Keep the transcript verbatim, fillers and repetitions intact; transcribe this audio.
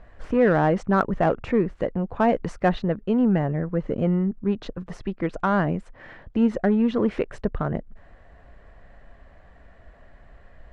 theorized, not without truth, that in quiet discussion of any matter within reach of the speaker's eyes, these are usually fixed upon it.